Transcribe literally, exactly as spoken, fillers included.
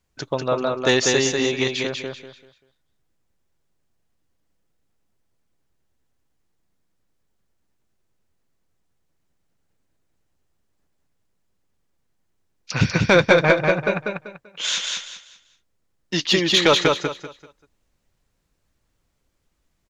konularla D S I diye geçiyor. iki üç katı.